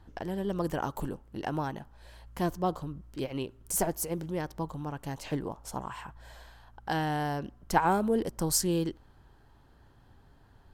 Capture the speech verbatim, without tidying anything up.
لا لا لا ما أقدر أكله للأمانة. كان أطباقهم يعني تسعة وتسعين بالمئة أطباقهم مرة كانت حلوة صراحة. آه تعامل التوصيل